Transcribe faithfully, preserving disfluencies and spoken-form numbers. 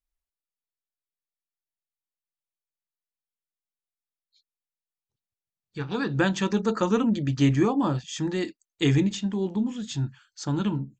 Ya evet ben çadırda kalırım gibi geliyor ama şimdi evin içinde olduğumuz için sanırım